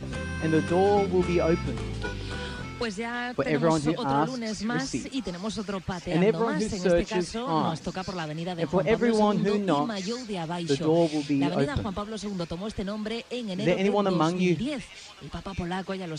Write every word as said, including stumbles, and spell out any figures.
and the door will be open. Pues ya tenemos otro lunes más y tenemos otro pateando más. En este caso nos toca por la avenida de Juan Pablo segundo y Mayol de Abaixo. La avenida Juan Pablo segundo tomó este nombre en enero de dos mil diez. El Papa polaco, ya lo